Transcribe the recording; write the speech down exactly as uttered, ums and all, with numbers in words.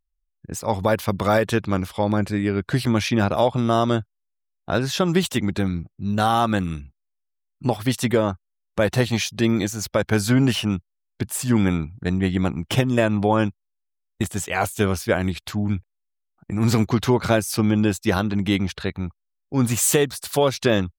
ist auch weit verbreitet. Meine Frau meinte, ihre Küchenmaschine hat auch einen Namen. Also es ist schon wichtig mit dem Namen. Noch wichtiger bei technischen Dingen ist es bei persönlichen Beziehungen. Wenn wir jemanden kennenlernen wollen, ist das Erste, was wir eigentlich tun, in unserem Kulturkreis zumindest, die Hand entgegenstrecken und sich selbst vorstellen.